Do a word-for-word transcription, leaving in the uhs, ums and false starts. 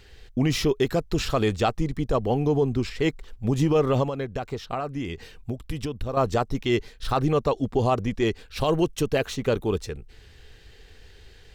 উনিশশো একাত্তর সালে জাতির পিতা বঙ্গবন্ধু শেখ মুজিবুর রহমানের ডাকে সাড়া দিয়ে মুক্তিযোদ্ধারা জাতিকে স্বাধীনতা উপহার দিতে সর্বোচ্চ ত্যাগ স্বীকার করেছেন।